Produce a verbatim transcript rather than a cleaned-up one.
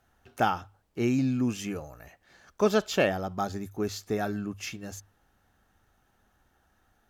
e illusione. Cosa c'è alla base di queste allucinazioni?